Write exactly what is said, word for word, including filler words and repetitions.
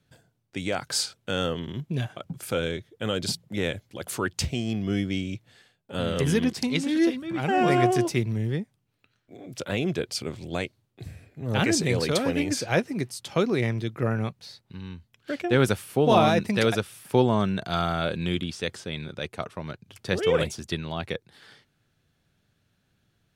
the yucks um, no. for, and I just, yeah, like for a teen movie. Um, is it a teen is movie? Is it a teen movie? I don't well, think it's a teen movie. It's aimed at sort of late, well, I, I guess early so. twenties. I think, I think it's totally aimed at grown-ups. Mm. There was a full well, on. There was I, a full on uh, nudie sex scene that they cut from it. Test really? audiences didn't like it.